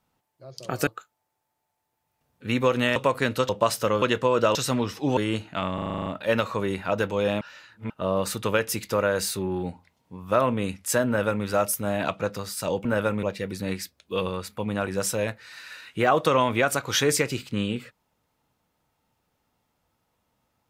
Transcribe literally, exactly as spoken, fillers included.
A tak výborne, opakujem to, čo pastorovi povedal, čo som už v úvodi uh, Enochovi Adebojem. Uh, sú to veci, ktoré sú veľmi cenné, veľmi vzácne a preto sa opne veľmi platí, aby sme ich uh, spomínali zase. Je autorom viac ako šesťdesiat kníh.